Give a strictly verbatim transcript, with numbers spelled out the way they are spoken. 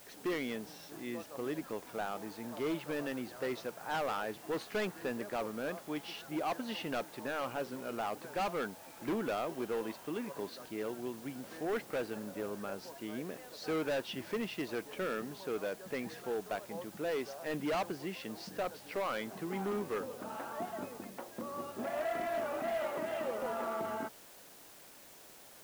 experience is political clout, his engagement and his base of allies will strengthen the government, which the opposition up to now hasn't allowed to govern. Lula, with all his political skill, will reinforce President Dilma's team so that she finishes her term, so that things fall back into place, and the opposition stops trying to remove her.